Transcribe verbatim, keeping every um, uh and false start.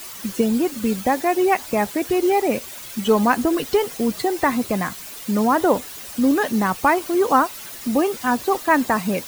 ᱡᱮᱜᱮᱫ ᱵᱤᱨᱫᱟᱹᱜᱟᱲ ᱨᱮᱭᱟᱜ ᱠᱮᱯᱷᱮᱴᱮᱨᱤᱭᱟ ᱨᱮ ᱡᱚᱢᱟᱜ ᱫᱚ ᱢᱤᱫᱴᱟᱝ ᱩᱪᱷᱟᱹᱱ ᱛᱟᱦᱮᱸ ᱠᱟᱱᱟ ᱾ ᱱᱚᱶᱟ ᱫᱚ ᱱᱩᱱᱟᱹᱜ ᱱᱟᱯᱟᱭ ᱦᱩᱭᱩᱜᱼᱟ ᱵᱟᱹᱧ ᱟᱸᱥᱚᱜ ᱠᱟᱱ ᱛᱟᱦᱮᱸᱫ ᱾